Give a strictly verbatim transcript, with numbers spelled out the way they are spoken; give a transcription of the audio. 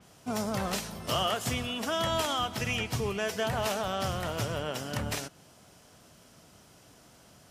ఆ సింహాద్రి కులదా